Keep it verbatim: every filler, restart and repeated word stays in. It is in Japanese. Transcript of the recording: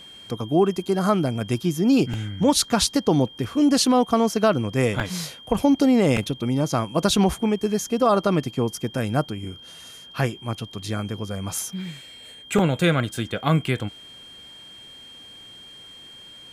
とか合理的な判断ができずに、うん、もしかしてと思って踏んでしまう可能性があるので、はい、これ本当にねちょっと皆さん私も含めてですけど改めて気をつけたいなという、はいまあ、ちょっと事案でございます、うん、今日のテーマについてアンケート